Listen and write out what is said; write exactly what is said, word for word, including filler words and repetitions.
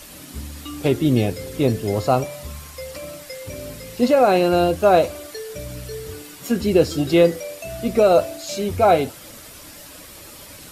可以避免电灼伤。接下来呢，在刺激的时间，一个膝盖